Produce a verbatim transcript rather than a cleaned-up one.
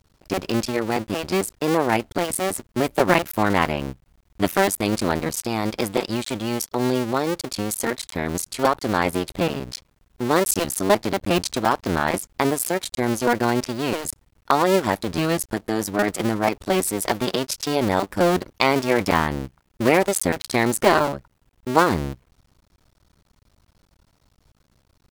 Get into your web pages in the right places with the right formatting. The first thing to understand is that you should use only one to two search terms to optimize each page. Once you've selected a page to optimize and the search terms you are going to use, all you have to do is put those words in the right places of the H T M L code and you're done. Where the search terms go. one.